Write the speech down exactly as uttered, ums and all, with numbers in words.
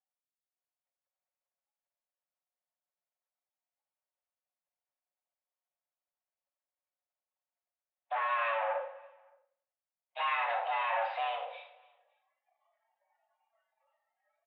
Claro, claro, sí.